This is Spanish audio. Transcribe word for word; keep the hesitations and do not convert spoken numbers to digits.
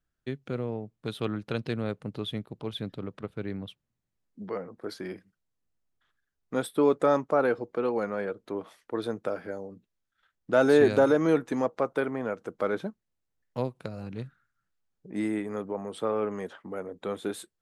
Sí, pero pues solo el treinta y nueve punto cinco por ciento lo preferimos. Bueno, pues sí. No estuvo tan parejo, pero bueno, hay harto porcentaje aún. Sí, Dale, dale dale. mi última para terminar, ¿te parece? Ok, dale. Y nos vamos a dormir. Bueno, entonces